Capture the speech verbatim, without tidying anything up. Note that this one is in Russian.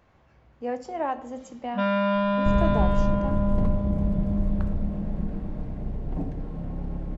Я очень рада за тебя. Ну что дальше-то?